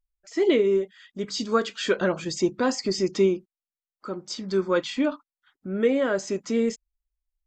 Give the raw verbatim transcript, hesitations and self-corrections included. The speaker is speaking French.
Tu sais, les, les petites voitures, je- alors je sais pas ce que c'était comme type de voiture, mais euh, c'était